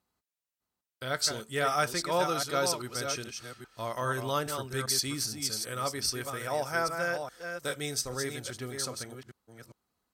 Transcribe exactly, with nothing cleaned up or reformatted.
Excellent. Yeah, I think all those guys that we mentioned are, are in line for big seasons, and, and obviously if they all have that, that means the Ravens are doing something